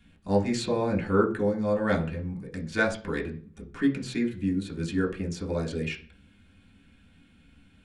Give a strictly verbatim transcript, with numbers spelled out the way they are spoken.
All he saw and heard going on around him exasperated the preconceived views of his European civilization.